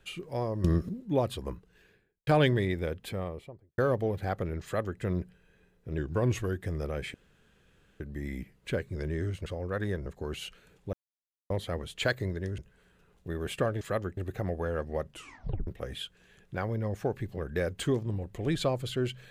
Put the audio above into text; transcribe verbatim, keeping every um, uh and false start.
um, lots of them, telling me that uh, something terrible had happened in Fredericton, New Brunswick, and that I should be checking the news already. And of course, like else, I was checking the news. We were starting Fredericton to become aware of what took place. Now we know four people are dead. Two of them were police officers.